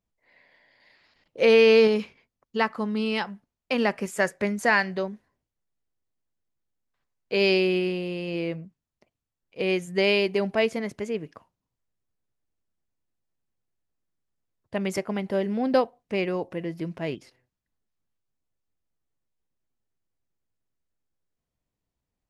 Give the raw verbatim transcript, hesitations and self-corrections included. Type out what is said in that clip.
Eh, la comida en la que estás pensando eh, es de, de un país en específico. También se come en todo el mundo, pero, pero es de un país.